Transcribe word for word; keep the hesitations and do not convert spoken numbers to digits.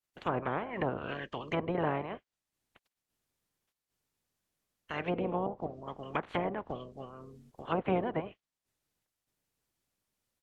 thoải mái, đỡ tốn tiền đi lại nữa. Tại vì đi bộ cũng cũng bắt xe nó cũng cũng cũng hơi phiền đó đấy.